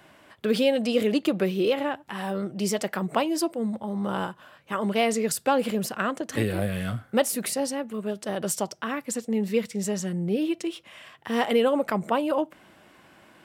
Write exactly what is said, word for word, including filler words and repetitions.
Degenen die relieken beheren, um, die zetten campagnes op om, om, uh, ja, om reizigers, pelgrims aan te trekken. Ja, ja, ja. Met succes. Hè. Bijvoorbeeld uh, de stad Aken zette in veertien zesennegentig uh, een enorme campagne op